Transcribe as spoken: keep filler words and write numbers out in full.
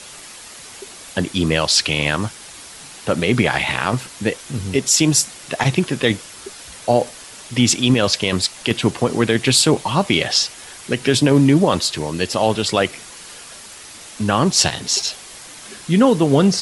an email scam, but maybe I have. That mm-hmm. It seems, I think that they all these email scams get to a point where they're just so obvious. Like there's no nuance to them. It's all just like nonsense. You know, the ones